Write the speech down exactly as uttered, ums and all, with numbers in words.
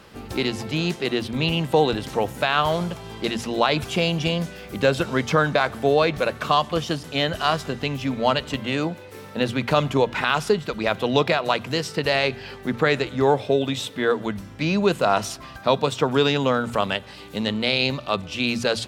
It is deep, it is meaningful, it is profound, it is life-changing. It doesn't return back void, but accomplishes in us the things you want it to do. And as we come to a passage that we have to look at like this today, we pray that your Holy Spirit would be with us, help us to really learn from it. In the name of Jesus,